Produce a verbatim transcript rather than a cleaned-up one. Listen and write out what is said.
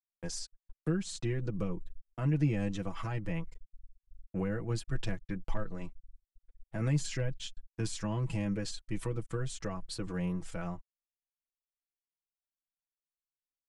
first steered the boat under the edge of a high bank, where it was protected partly, and they stretched the strong canvas before the first drops of rain fell.